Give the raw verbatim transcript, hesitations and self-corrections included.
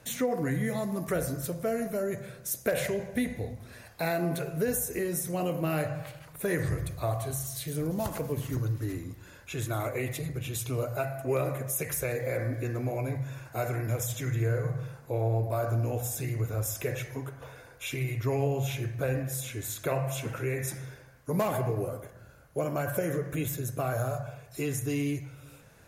Extraordinary. You are in the presence of very, very special people. And this is one of my favourite artists. She's a remarkable human being. She's now eighty, but she's still at work at six a.m. in the morning, either in her studio or by the North Sea with her sketchbook. She draws, she paints, she sculpts, she creates remarkable work. One of my favourite pieces by her is the